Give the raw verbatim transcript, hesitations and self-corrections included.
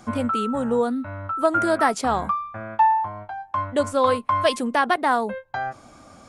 thêm tí mùi luôn. Vâng thưa tả trỏ. Được rồi, vậy chúng ta bắt đầu.